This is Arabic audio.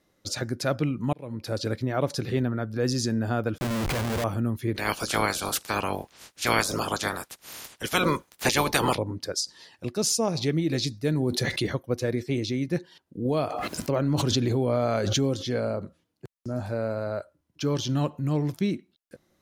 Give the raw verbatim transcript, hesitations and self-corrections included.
حقت أبل مرة ممتازة، لكني عرفت الحين من عبد العزيز أن هذا الفيلم كانوا يراهنون فيه ياخذ جوائز أوسكار وجوائز المهرجانات. الفيلم كجودة مرة ممتاز، القصة جميلة جدا وتحكي حقبة تاريخية جيدة، وطبعا المخرج اللي هو جورج اسمه جورج نولفي